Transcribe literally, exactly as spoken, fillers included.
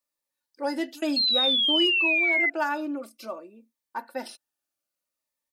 Roedd y dreigiau ddwy gôl ar y blaen wrth droi, ac felly